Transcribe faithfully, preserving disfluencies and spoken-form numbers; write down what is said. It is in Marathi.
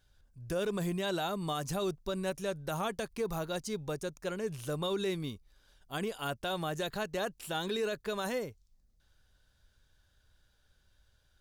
दर महिन्याला माझ्या उत्पन्नातल्या दहा टक्के भागाची बचत करणे जमवलेय मी आणि आता माझ्या खात्यात चांगली रक्कम आहे.